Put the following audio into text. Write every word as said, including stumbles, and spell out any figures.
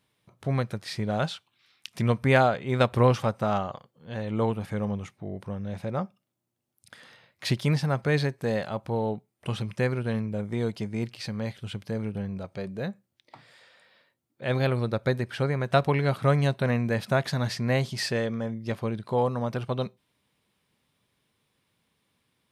πούμε τα της σειράς, την οποία είδα πρόσφατα ε, λόγω του αφιερώματος που προανέφερα. Ξεκίνησε να παίζεται από το Σεπτέμβριο του ενενήντα δύο και διήρκησε μέχρι το Σεπτέμβριο του ενενήντα πέντε. Έβγαλε ογδόντα πέντε επεισόδια. Μετά από λίγα χρόνια, το ενενήντα επτά, ξανασυνέχισε με διαφορετικό όνομα. Τέλος πάντων,